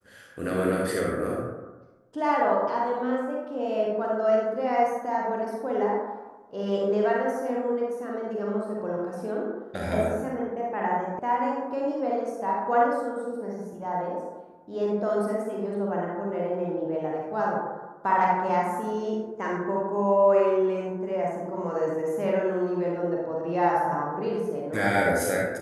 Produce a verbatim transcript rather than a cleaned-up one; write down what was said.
una buena opción, ¿no? Claro, además de que cuando entre a esta buena escuela, eh, le van a hacer un examen, digamos, de colocación, Ajá. precisamente para detectar en qué nivel está, cuáles son sus necesidades, y entonces ellos lo van a poner en el nivel adecuado, para que así tampoco él entre así como desde cero en un nivel donde podría hasta aburrirse, ¿no? Claro, exacto.